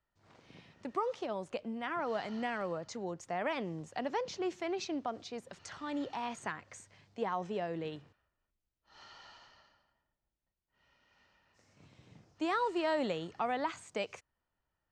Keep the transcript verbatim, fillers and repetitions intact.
The bronchioles get narrower and narrower towards their ends and eventually finish in bunches of tiny air sacs, the alveoli. The alveoli are elastic